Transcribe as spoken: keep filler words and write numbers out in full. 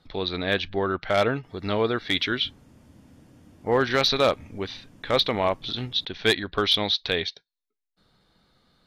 simple as an edge border pattern with no other features, or dress it up with custom options to fit your personal taste.